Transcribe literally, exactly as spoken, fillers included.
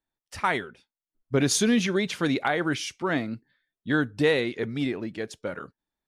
tired. But as soon as you reach for the Irish Spring, your day immediately gets better.